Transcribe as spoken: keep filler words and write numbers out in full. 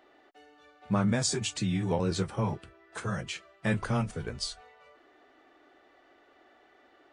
My message to you all is of hope, courage, and confidence.